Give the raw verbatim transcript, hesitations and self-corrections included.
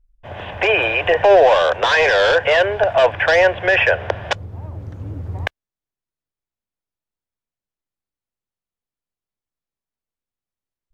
Speed four niner, end of transmission.